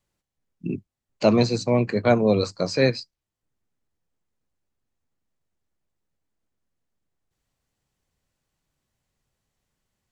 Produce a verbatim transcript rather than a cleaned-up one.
También se estaban quejando de la escasez.